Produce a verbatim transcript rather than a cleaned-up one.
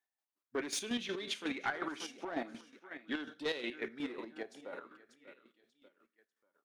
But as soon as you reach for the Irish Spring, your day immediately gets better.